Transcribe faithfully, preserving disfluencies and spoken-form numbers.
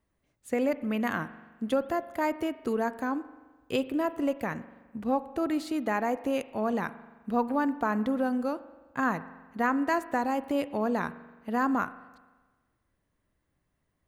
ᱥᱮᱞᱮᱫ ᱢᱮᱱᱟᱜᱼᱟ ᱡᱚᱛᱷᱟᱛ ᱠᱟᱭᱛᱮ ᱛᱩᱨᱟᱠᱟᱢ, ᱮᱠᱱᱟᱛᱷ ᱞᱮᱠᱟᱱ ᱵᱷᱚᱠᱛᱚ ᱨᱤᱥᱤ ᱫᱟᱨᱟᱭᱛᱮ ᱚᱞᱟᱜ ᱵᱷᱚᱜᱚᱵᱟᱱ ᱯᱟᱱᱰᱩᱨᱚᱝᱜᱚ ᱟᱨ ᱨᱟᱢᱫᱟᱥ ᱫᱟᱨᱟᱭᱛᱮ ᱚᱞᱟᱜ ᱨᱟᱢᱟᱜ